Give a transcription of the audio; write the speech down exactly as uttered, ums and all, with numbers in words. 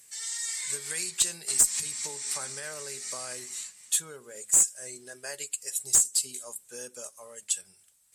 The region is peopled primarily by Tuaregs, a nomadic ethnicity of Berber origin.